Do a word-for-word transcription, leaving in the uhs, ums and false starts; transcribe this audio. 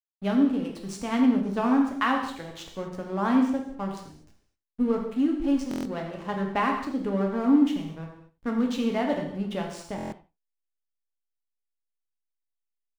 Young Gates was standing with his arms outstretched towards Eliza Parsons, who a few paces away had her back to the door of her own chamber, from which she had evidently just stepped.